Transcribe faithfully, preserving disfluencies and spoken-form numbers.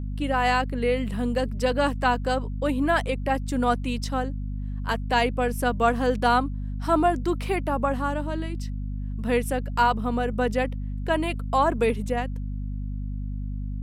किरायाक लेल ढङ्गक जगह ताकब ओहिना एकटा चुनौती छल, आ ताहि पर सँ बढ़ल दाम हमर दुखे टा बढ़ा रहल अछि। भरिसक आब हमर बजट कनेक आओर बढ़ि जायत।